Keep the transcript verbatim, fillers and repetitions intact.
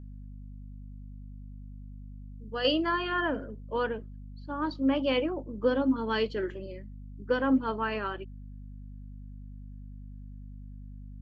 वही ना यार। और सांस, मैं कह रही हूँ गर्म हवाएं चल रही हैं, गर्म हवाएं आ रही।